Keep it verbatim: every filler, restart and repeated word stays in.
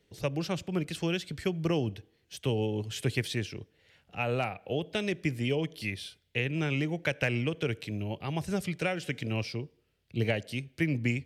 Θα μπορούσα να σου πω μερικές φορές και πιο broad στο στοχευσή σου. Αλλά όταν επιδιώκεις ένα λίγο καταλληλότερο κοινό, άμα θες να φιλτράρεις το κοινό σου λιγάκι πριν μπει,